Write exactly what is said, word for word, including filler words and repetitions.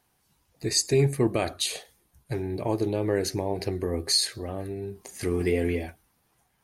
The Steinfurtbach and other numerous mountain brooks run through the area.